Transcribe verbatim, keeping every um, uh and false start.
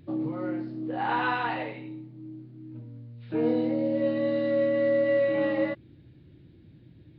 Worst I feel.